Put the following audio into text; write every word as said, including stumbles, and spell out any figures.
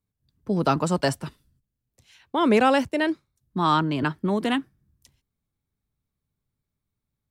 Puhutaanko sotesta? Mä oon Mira Lehtinen. Mä oon Niina Nuutinen.